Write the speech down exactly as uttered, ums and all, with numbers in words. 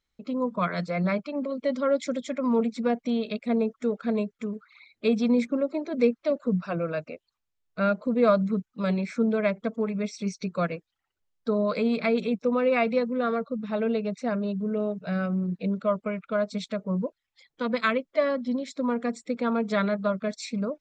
Lighting ও করা যায়। Lighting বলতে ধরো ছোট ছোট মরিচ বাতি, এখানে একটু ওখানে একটু, এই জিনিসগুলো কিন্তু দেখতেও খুব ভালো লাগে। আহ খুবই অদ্ভুত, মানে সুন্দর একটা পরিবেশ সৃষ্টি করে। তো এই এই এই তোমার এই আইডিয়া গুলো আমার খুব ভালো লেগেছে, আমি এগুলো ইনকর্পোরেট করার চেষ্টা করব। তবে আরেকটা জিনিস তোমার কাছ থেকে আমার জানার দরকার ছিল।